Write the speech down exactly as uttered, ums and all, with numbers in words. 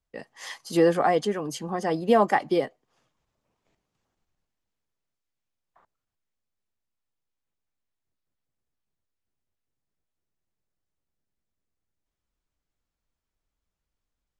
就觉得说，哎，这种情况下一定要改变。